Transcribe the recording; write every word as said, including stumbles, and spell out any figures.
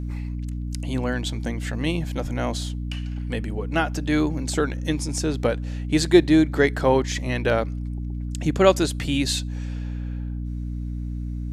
he learned some things from me, if nothing else, maybe what not to do in certain instances. But he's a good dude, great coach, and uh, he put out this piece